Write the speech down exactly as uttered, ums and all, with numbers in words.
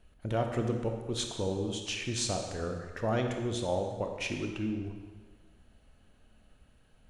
And after the book was closed, she sat there, trying to resolve what she would do.